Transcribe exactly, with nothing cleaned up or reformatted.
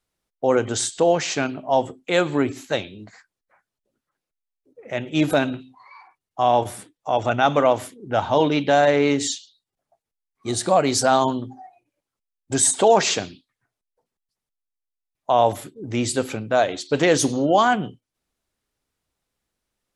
or a distortion of everything, and even of, of a number of the holy days. He's got his own distortion of these different days. But there's one